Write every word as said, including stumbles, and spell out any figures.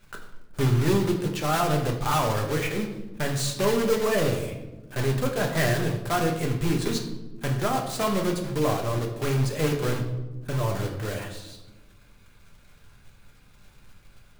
who knew that the child had the power of wishing, and stole it away. And he took a hen and cut it in pieces, and dropped some of its blood on the queen's apron and on her dress.